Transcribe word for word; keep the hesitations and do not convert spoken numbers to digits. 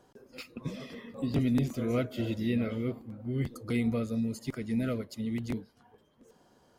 Icyo Minisitiri Uwacu Julienne avuga ku gahimbazamusyi kagenerwa abakinnyi b'igihugu.